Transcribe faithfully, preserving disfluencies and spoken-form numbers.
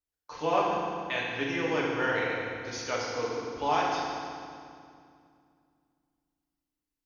Club and Video Librarian discuss both the plot